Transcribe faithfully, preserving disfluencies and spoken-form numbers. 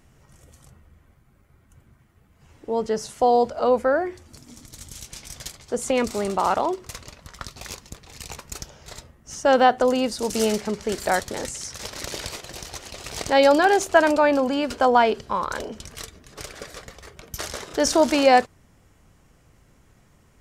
We'll just fold over the sampling bottle so that the leaves will be in complete darkness. Now you'll notice that I'm going to leave the light on. This will be a